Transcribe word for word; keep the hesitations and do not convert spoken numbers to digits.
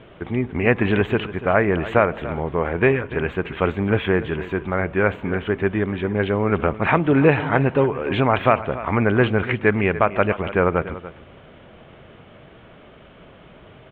مئات الجلسات القطاعية اللي صارت في الموضوع هذايا، جلسات الفرز الملفات، جلسات معناها دراسة الملفات هذه من جميع جوانبها. الحمد لله عندنا تو الجمعة الفارطة عملنا اللجنة الختامية بعد تعليق الاعتراضات.